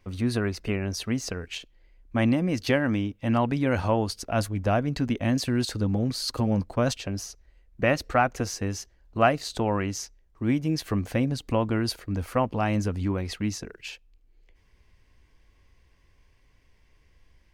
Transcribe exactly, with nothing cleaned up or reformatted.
of user experience research. My name is Jeremy, and I'll be your host as we dive into the answers to the most common questions, best practices, life stories, readings from famous bloggers from the front lines of U X research.